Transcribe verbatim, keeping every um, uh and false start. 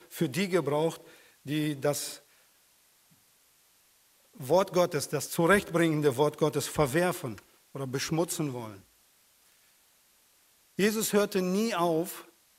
für die gebraucht, die das Wort Gottes, das zurechtbringende Wort Gottes verwerfen oder beschmutzen wollen. Jesus hörte nie auf,